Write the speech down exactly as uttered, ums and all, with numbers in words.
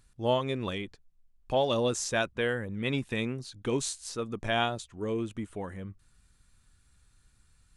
Long and late, Paul Ellis sat there, and many things, ghosts of the past, rose before him.